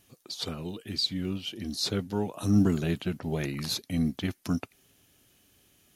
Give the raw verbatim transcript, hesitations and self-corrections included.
cell is used in several unrelated ways in different